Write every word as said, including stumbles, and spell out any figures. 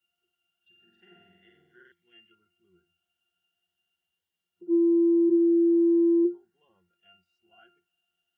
To continue, drip glandular fluid. Glove and slide the